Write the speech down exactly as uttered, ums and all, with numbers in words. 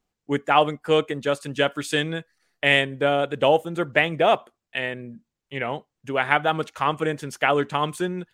with Dalvin Cook and Justin Jefferson, and uh, the Dolphins are banged up. And, you know, do I have that much confidence in Skylar Thompson